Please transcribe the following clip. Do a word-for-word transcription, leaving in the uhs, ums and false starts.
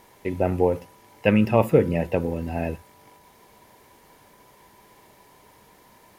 Mértékben volt, de mintha a föld nyelte volna el.